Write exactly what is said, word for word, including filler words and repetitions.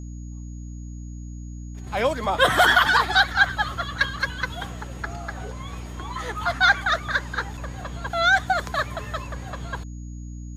哎呦我的妈！